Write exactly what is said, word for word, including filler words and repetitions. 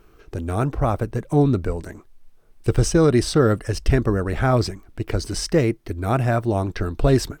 the nonprofit that owned the building. The facility served as temporary housing because the state did not have long-term placement.